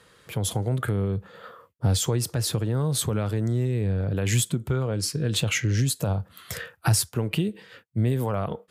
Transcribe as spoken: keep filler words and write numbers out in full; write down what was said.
Puis on se rend compte que bah, soit il se passe rien, soit l'araignée, elle a juste peur, elle, elle cherche juste à, à se planquer. Mais voilà,